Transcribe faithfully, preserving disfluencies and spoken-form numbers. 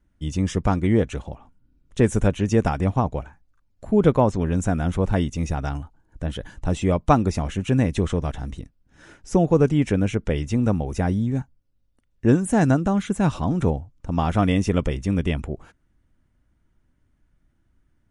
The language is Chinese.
已经是半个月之后了。这次他直接打电话过来，哭着告诉任赛南说他已经下单了，但是他需要半个小时之内就收到产品。送货的地址呢是北京的某家医院。任赛南当时在杭州，他马上联系了北京的店铺，